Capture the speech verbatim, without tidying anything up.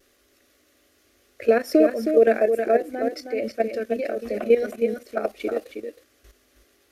Klasse und wurde als Leutnant der Infanterie aus dem Heeresdienst verabschiedet.